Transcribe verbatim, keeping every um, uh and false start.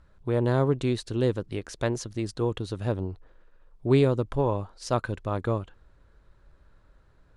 We are now reduced to live at the expense of these daughters of heaven. We are the poor, succored by God.